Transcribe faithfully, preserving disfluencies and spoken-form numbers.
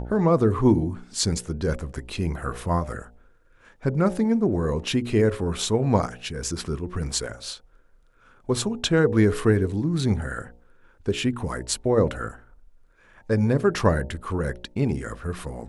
Her mother, who, since the death of the king her father, had nothing in the world she cared for so much as this little princess, was so terribly afraid of losing her that she quite spoiled her, and never tried to correct any of her faults.